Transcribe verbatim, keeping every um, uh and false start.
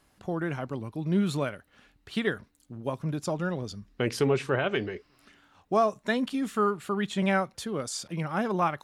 Ported Hyperlocal newsletter. Peter, welcome to It's All Journalism. Thanks so much for having me. Well, thank you for, for reaching out to us. You know, I have a lot of